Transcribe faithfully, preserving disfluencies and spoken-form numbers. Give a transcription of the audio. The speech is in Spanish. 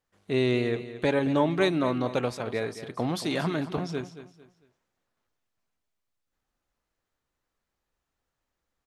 Eh, pero el nombre no, no te lo sabría decir. ¿Cómo se llama entonces?